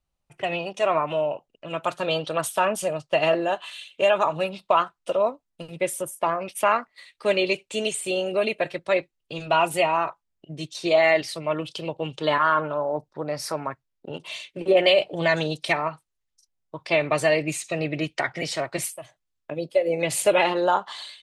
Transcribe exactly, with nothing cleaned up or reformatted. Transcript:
Praticamente eravamo un appartamento, una stanza in hotel, eravamo in quattro in questa stanza con i lettini singoli perché poi in base a di chi è insomma l'ultimo compleanno oppure insomma mh, viene un'amica, ok, in base alle disponibilità, quindi c'era questa amica di mia sorella